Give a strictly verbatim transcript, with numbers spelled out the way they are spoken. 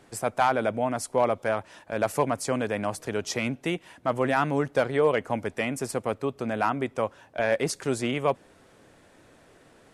statale, la buona scuola per eh, la formazione dei nostri docenti, ma vogliamo ulteriori competenze, soprattutto nell'ambito eh, esclusivo.